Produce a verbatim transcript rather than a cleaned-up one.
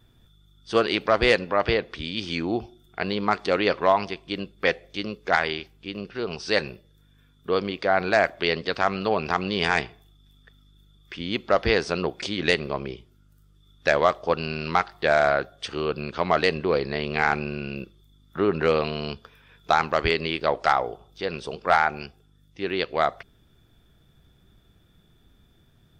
ส่วนอีกประเภทประเภทผีหิวอันนี้มักจะเรียกร้องจะกินเป็ดกินไก่กินเครื่องเส้นโดยมีการแลกเปลี่ยนจะทำโน่นทำนี่ให้ผีประเภทสนุกขี้เล่นก็มีแต่ว่าคนมักจะเชิญเขามาเล่นด้วยในงานรื่นเริงตามประเพณีเก่าๆเช่นสงกรานต์ที่เรียกว่า